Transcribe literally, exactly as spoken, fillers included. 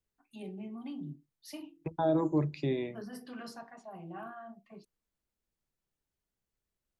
Y el mismo niño, ¿sí? Claro, porque Entonces tú lo sacas adelante.